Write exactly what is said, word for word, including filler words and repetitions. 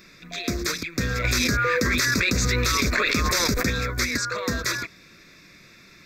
Yeah, when you need a hit remixed and need it quick, it won't be a risk call.